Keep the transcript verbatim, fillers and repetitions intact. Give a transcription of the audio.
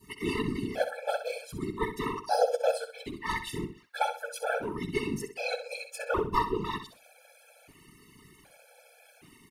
Every Monday, we break down all the buzzer-beating action, conference rivalry games, and the Nintendo Bubble Match.